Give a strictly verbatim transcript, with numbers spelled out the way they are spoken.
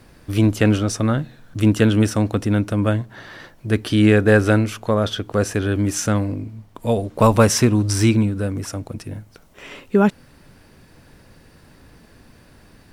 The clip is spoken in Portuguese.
vinte anos na SONAI, vinte anos de Missão Continente também. Daqui a dez anos, qual acha que vai ser a missão, ou qual vai ser o desígnio da Missão Continente? Eu acho